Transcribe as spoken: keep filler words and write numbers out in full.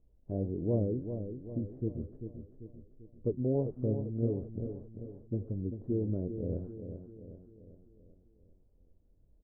As it was, he shivered, but more from nervousness than from the chill night air.